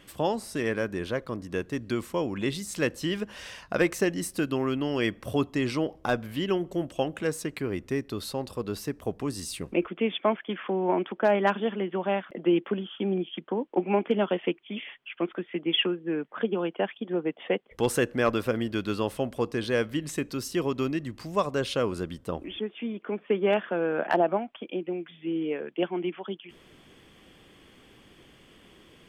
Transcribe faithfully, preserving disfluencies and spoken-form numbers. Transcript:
France et elle a déjà candidaté deux fois aux législatives. Avec sa liste dont le nom est Protégeons Abbeville, on comprend que la sécurité est au centre de ses propositions. Écoutez, je pense qu'il faut en tout cas élargir les horaires des policiers municipaux, augmenter leur effectif. Je pense que c'est des choses prioritaires qui doivent être faites. Pour cette mère de famille de deux enfants, protéger Abbeville, c'est aussi redonner du pouvoir d'achat aux habitants. Je suis conseillère à la banque et donc j'ai des rendez-vous réguliers.